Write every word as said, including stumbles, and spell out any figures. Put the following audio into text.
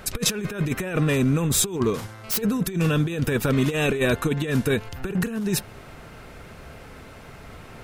specialità di carne e non solo, seduti in un ambiente familiare e accogliente per grandi